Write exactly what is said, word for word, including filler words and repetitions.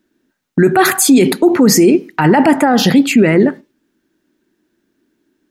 Le parti est opposé à l'abattage rituel.